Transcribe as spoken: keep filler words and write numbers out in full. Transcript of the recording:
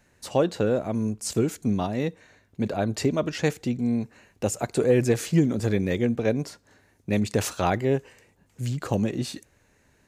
heute am zwölften Mai mit einem Thema beschäftigen, das aktuell sehr vielen unter den Nägeln brennt, nämlich der Frage, wie komme ich